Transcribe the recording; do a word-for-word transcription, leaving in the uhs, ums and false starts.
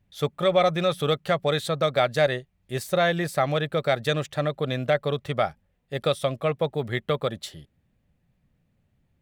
ଶୁକ୍ରବାର ଦିନ ସୁରକ୍ଷା ପରିଷଦ ଗାଜାରେ ଇସ୍ରାଏଲୀ ସାମରିକ କାର୍ଯ୍ୟାନୁଷ୍ଠାନକୁ ନିନ୍ଦା କରୁଥିବା ଏକ ସଂକଳ୍ପକୁ ଭିଟୋ କରିଛି ।